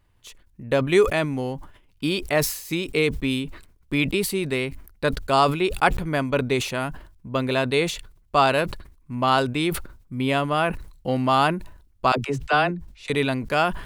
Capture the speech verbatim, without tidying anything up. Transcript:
W M O, E S C ਏ ਪੀ, P T C ਦੇ ਤਤਕਾਵਲੀ ਅੱਠ member ਦੇਸ਼ਾਂ Bangladesh, Bharat, Maldives, Myanmar, Oman, Pakistan, Sri Lanka